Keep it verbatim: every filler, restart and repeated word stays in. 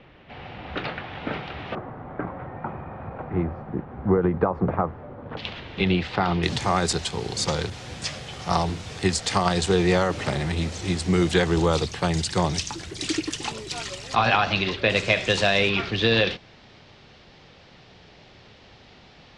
He really doesn't have any family ties at all, so um, his tie is really the aeroplane. I mean, he's, he's moved everywhere the plane's gone. I, I think it is better kept as a preserve.